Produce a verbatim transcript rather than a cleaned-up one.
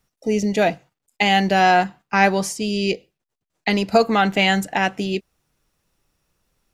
please enjoy. And uh, I will see any Pokemon fans at the